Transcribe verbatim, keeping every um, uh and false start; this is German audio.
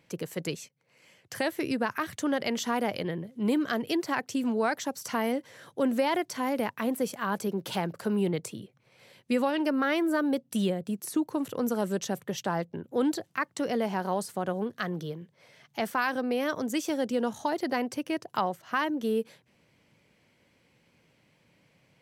Richtige für dich. Treffe über achthundert EntscheiderInnen, nimm an interaktiven Workshops teil und werde Teil der einzigartigen Camp-Community. Wir wollen gemeinsam mit dir die Zukunft unserer Wirtschaft gestalten und aktuelle Herausforderungen angehen. Erfahre mehr und sichere dir noch heute dein Ticket auf H M G